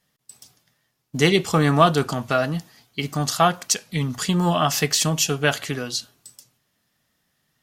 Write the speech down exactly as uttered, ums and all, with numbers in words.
Dès les premiers mois de campagne, il contracte une primo-infection tuberculeuse.